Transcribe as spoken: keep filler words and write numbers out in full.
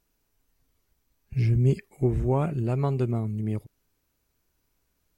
Je mets aux voix l'amendement numéro